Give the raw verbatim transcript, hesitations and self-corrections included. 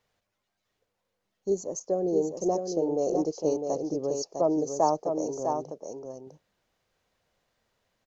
His Estonian His connection Estonian may connection indicate may that indicate he was from the south of England.